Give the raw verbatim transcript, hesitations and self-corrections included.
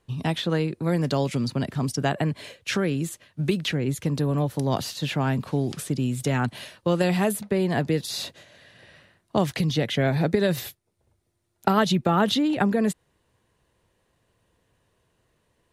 Actually, we're in the doldrums when it comes to that. And trees, big trees, can do an awful lot to try and cool cities down. Well, there has been a bit of conjecture, a bit of argy-bargy. I'm going to